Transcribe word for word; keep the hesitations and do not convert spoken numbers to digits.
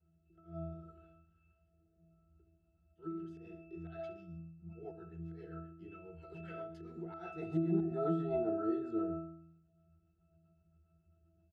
three percent is actually more than fair, you know. Two, I take. Did you negotiate a raise or?